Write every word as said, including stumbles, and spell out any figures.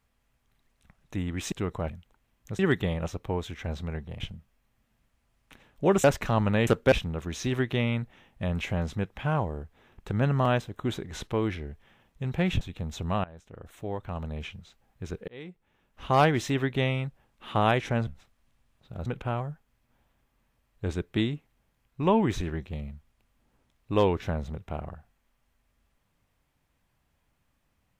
the receiver question. Receiver gain as opposed to transmitter gain. What is the best combination of receiver gain and transmit power to minimize acoustic exposure in patients? You can surmise there are four combinations. Is it A, high receiver gain, high transmit power? Is it B, low receiver gain, low transmit power?